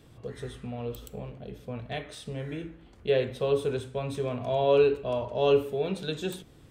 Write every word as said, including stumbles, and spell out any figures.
what's the smallest phone? iPhone X maybe. Yeah, it's also responsive on all uh, all phones. Let's just